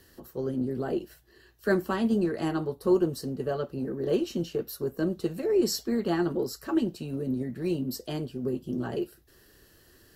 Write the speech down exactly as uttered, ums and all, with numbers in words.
in your life. From finding your animal totems and developing your relationships with them to various spirit animals coming to you in your dreams and your waking life.